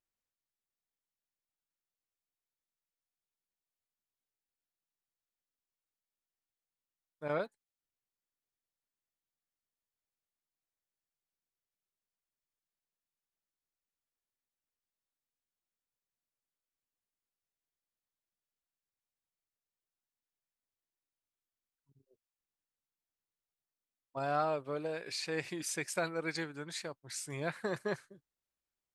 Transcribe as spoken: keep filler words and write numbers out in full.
Evet. Bayağı böyle şey yüz seksen derece bir dönüş yapmışsın ya.